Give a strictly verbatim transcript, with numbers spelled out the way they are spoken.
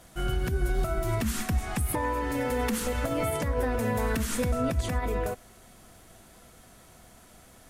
When you're stuck on a mountain, you try to go